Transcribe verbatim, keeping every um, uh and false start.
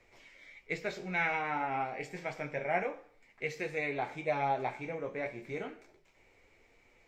Esta es una, este es bastante raro. Este es de la gira, la gira europea que hicieron.